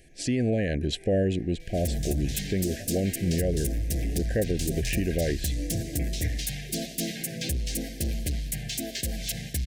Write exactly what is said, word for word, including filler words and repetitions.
Sea and land, as far as it was possible to distinguish one from the other, were covered with a sheet of ice.